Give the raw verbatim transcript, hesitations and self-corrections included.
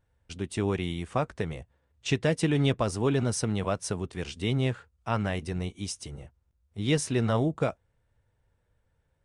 Между теорией и фактами читателю не позволено сомневаться в утверждениях о найденной истине. Если наука